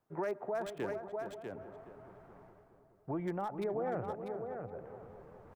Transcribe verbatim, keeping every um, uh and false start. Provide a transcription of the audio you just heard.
Great question. Great question. Will you not be aware of it?